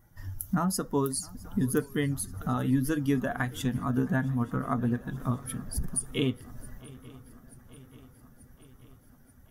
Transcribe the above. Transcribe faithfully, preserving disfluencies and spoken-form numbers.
Now suppose user prints uh, user give the action other than what are available options. Suppose eight.